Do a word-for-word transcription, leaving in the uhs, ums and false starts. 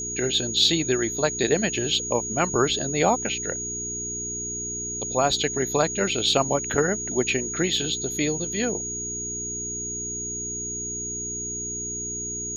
and see the reflected images of members in the orchestra. The plastic reflectors are somewhat curved, which increases the field of view.